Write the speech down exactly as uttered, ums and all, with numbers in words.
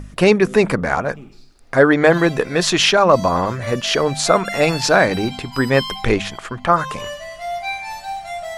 Came to think about it, I remembered that Missus Schallebaum had shown some anxiety to prevent the patient from talking.